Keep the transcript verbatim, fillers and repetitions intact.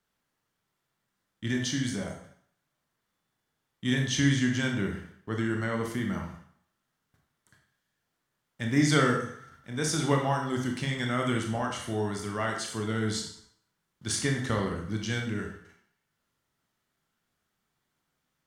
You didn't choose that. You didn't choose your gender, whether you're male or female. And these are, and this is what Martin Luther King and others marched for, was the rights for those, the skin color, the gender.